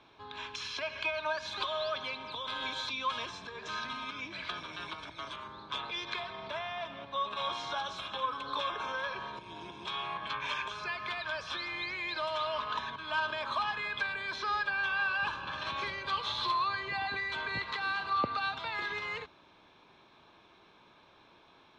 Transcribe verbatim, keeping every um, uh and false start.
Sé que no estoy en condiciones de exigir y que tengo cosas por corregir. Sé que no he sido la mejor persona y no soy el indicado para pedir.